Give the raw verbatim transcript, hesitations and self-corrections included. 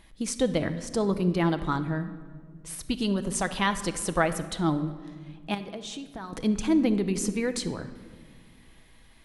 He stood there, still looking down upon her, speaking with a sarcastic, derisive tone, and, as she felt, intending to be severe to her.